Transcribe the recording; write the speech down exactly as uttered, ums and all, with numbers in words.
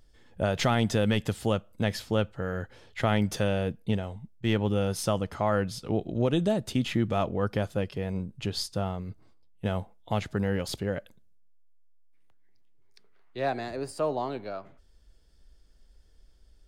uh, trying to make the flip next flip or trying to, you know, be able to sell the cards. What did that teach you about work ethic and just, um, you know, entrepreneurial spirit? Yeah, man, it was so long ago.